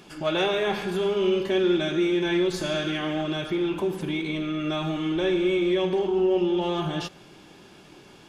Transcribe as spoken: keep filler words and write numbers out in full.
ولا يحزنك الذين يسارعون في الكفر إنهم لن يضروا الله